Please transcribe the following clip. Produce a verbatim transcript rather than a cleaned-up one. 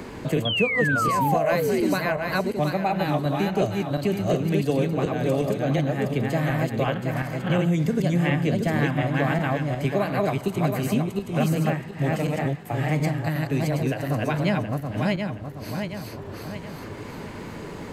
Còn trước mình sẽ foray các bạn áp còn các bạn nào mà tin tưởng nó chưa tin tưởng mình rồi mà học rồi tức là nhận nó kiểm tra hay toán chẳng hạn nhưng hình thức nhận hàng kiểm tra mà toán nào thì các bạn áp dụng tích mình phải ship năm mươi một trăm và hai trăm k tùy theo sản phẩm của bạn nhá.